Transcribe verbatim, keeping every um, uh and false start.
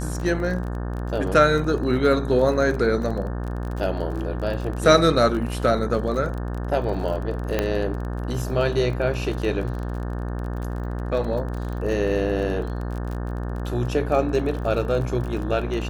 gemi. Tamam. Bir tane de Uygar Doğanay Dayanamam. Tamamdır. Ben şimdi... Sen öner üç tane de bana. Tamam abi. Ee, İsmail Y K Şekerim. Tamam. Ee, Tuğçe Kandemir Aradan Çok Yıllar Geçti